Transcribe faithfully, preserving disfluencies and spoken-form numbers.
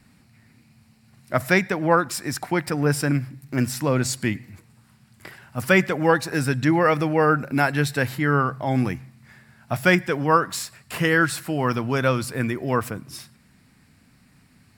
A faith that works is quick to listen and slow to speak. A faith that works is a doer of the word, not just a hearer only. A faith that works cares for the widows and the orphans.